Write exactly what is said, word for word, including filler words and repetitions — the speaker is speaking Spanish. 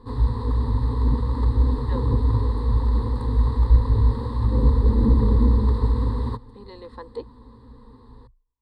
El elefante.